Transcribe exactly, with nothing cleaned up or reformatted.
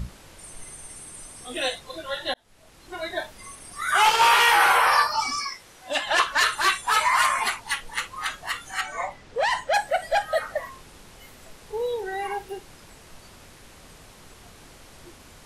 Okay, okay, right there. Okay, right there.